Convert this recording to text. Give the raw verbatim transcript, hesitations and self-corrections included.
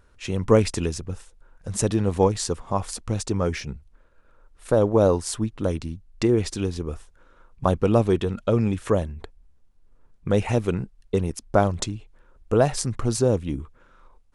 She embraced Elizabeth, and said in a voice of half-suppressed emotion, "Farewell, sweet lady, dearest Elizabeth, my beloved and only friend. May heaven, in its bounty, bless and preserve you,